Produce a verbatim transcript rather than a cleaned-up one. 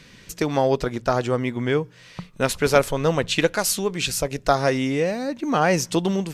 Tem uma outra guitarra de um amigo meu. E nosso empresário falou, não, mas tira com a sua, bicho. Essa guitarra aí é demais. Todo mundo